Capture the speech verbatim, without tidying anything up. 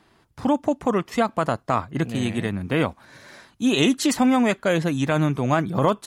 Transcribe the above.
프로포폴을 투약받았다 이렇게 네. 얘기를 했는데요. 이 H 성형외과에서 일하는 동안 여러